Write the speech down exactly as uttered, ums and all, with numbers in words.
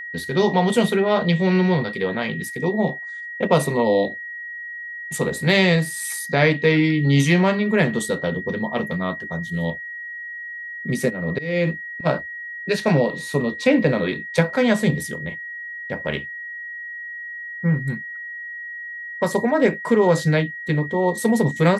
ですけど、まあもちろんそれは日本のものだけではないんですけども、やっぱその、そうですね、だいたいにじゅうまん人ぐらいの都市だったらどこでもあるかなって感じの店なので、まあ、で、しかもそのチェーン店なので若干安いんですよね。やっぱり。うんうん。まあ、そこまで苦労はしないっていうのと、そもそもフランス